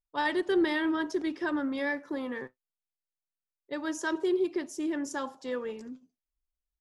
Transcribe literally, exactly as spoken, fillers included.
Why did the man want to become a mirror cleaner? It was something he could see himself doing.